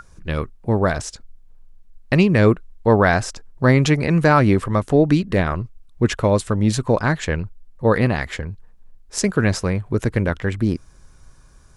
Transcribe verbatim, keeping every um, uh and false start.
note, or rest. Any note or rest ranging in value from a full beat down, which calls for musical action or inaction, synchronously with the conductor's beat.